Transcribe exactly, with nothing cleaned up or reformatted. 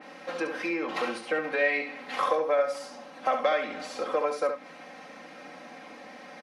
but it's termed a chovas habayis, a chovas